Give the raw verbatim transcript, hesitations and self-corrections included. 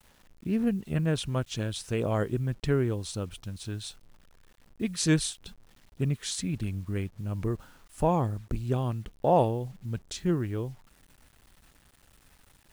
even inasmuch as they are immaterial substances, exist in exceeding great number, far beyond all material